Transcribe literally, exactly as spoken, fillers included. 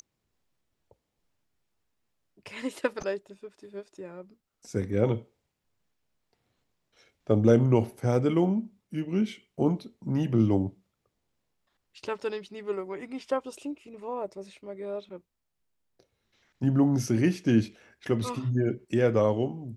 Kann ich da vielleicht 'ne fifty fifty haben? Sehr gerne. Dann bleiben nur noch Pferdelungen übrig und Nibelungen. Ich glaube, dann nehme ich Nibelungen, weil irgendwie ich glaube, das klingt wie 'n Wort, was ich schon mal gehört habe. Nibelungen ist richtig. Ich glaube, es ging Oh. hier eher darum